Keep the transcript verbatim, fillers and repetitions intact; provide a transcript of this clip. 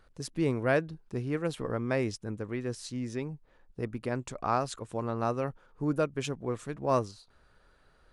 This being read, the hearers were amazed, and the readers ceasing, they began to ask of one another who that Bishop Wilfrid was.